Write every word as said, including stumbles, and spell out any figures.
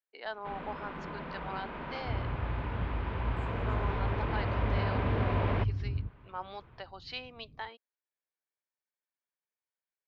え、あの、ご飯作ってもらってうん、あったかい家庭をこう築い守って欲しいみたい